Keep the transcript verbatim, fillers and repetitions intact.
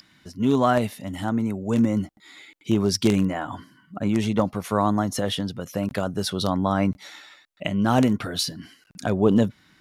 his new life and how many women he was getting now. I usually don't prefer online sessions, but thank God this was online and not in person. I wouldn't have